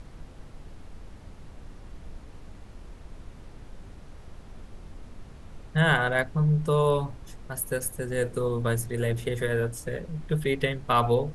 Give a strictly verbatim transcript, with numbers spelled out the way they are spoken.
হ্যাঁ, আর এখন তো আস্তে আস্তে যেহেতু ভার্সিটি লাইফ শেষ হয়ে যাচ্ছে, একটু ফ্রি টাইম পাবো।